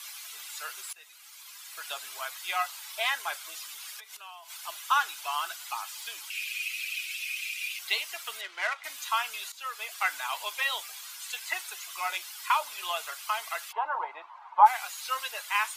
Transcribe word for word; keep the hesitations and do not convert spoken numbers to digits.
in certain cities. For W Y P R and my pollution Spiknall, I'm Aniban Basu. Data from the American Time Use Survey are now available. Statistics regarding how we utilize our time are generated via a survey that asks